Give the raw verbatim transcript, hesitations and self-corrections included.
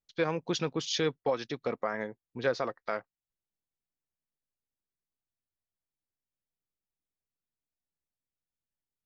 इस पे हम कुछ ना कुछ पॉजिटिव कर पाएंगे, मुझे ऐसा लगता है।